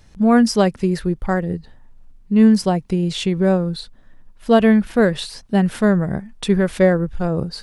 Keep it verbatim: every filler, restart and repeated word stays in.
Morns like these we parted, noons like these she rose, fluttering first, then firmer, to her fair repose.